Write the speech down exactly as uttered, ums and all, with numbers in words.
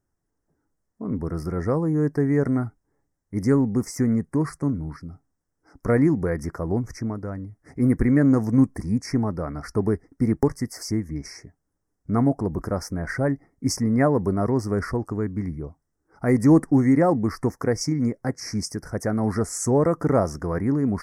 Он бы раздражал ее, это верно, и делал бы все не то, что нужно. Пролил бы одеколон в чемодане, и непременно внутри чемодана, чтобы перепортить все вещи. Намокла бы красная шаль и слиняла бы на розовое шелковое белье. А идиот уверял бы, что в красильне очистят, хотя она уже сорок раз говорила ему,